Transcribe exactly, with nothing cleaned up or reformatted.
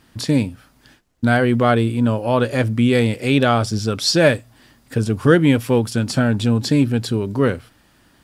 Team. Now everybody, you know, all the F B A and A D O S is upset because the Caribbean folks done turned Juneteenth into a grift.